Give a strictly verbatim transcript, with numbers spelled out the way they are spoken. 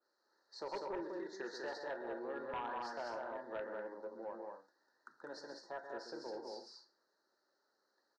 So hopefully in the future, staff will learn my style of handwriting a little bit more. I'm going to tap the symbols